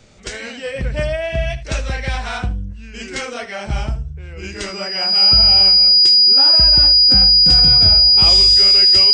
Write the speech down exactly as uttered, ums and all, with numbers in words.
Man, yeah, hey, cause I got high, because I got high, because I got high. La la la da da da da. I was gonna go.